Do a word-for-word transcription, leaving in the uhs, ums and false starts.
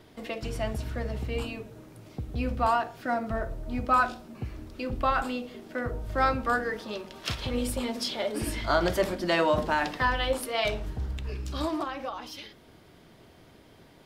fifty cents for the food you you bought from Bur you bought you bought me for from Burger King. Kenny Sanchez. Um, that's it for today, Wolfpack. Have a nice day. Oh my gosh.